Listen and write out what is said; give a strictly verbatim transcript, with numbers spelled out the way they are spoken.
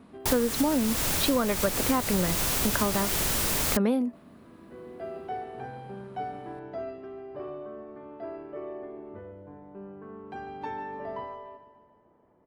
So this morning, she wondered what the tapping meant and called out, "Come in."